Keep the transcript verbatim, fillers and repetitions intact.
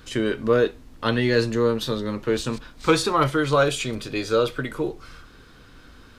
to it, but I know you guys enjoy them, so I was going to post them. Posted my first live stream today, so that was pretty cool.